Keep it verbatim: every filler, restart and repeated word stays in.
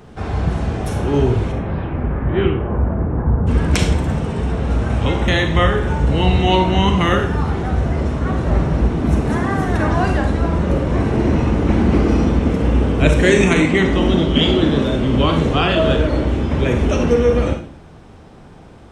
Ooh, beautiful. Okay, Bert. One more won't hurt. That's crazy how you hear so many languages as you walk by, like, like,